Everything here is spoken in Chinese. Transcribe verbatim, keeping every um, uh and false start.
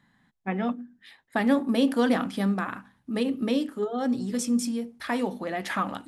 反正反正没隔两天吧，没没隔一个星期，他又回来唱了，